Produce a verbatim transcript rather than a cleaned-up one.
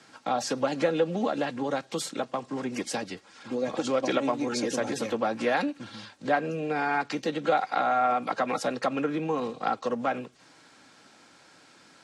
Uh, sebahagian lembu adalah dua ratus lapan puluh ringgit saja. dua ratus lapan puluh ringgit saja satu bahagian. Uh-huh. Dan uh, kita juga uh, akan melaksanakan menerima uh, korban